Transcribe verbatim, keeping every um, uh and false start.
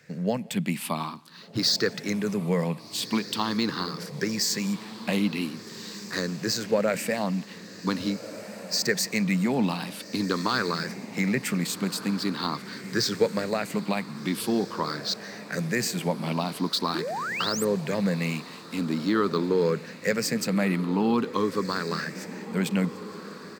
want to be far. He stepped into the world, split time in half, B C A D. And this is what I found when he steps into your life, into my life. He literally splits things in half. This is what my life looked like before Christ, and this is what my life looks like Anno Domini, in the year of the Lord. Ever since I made him Lord over my life, there is no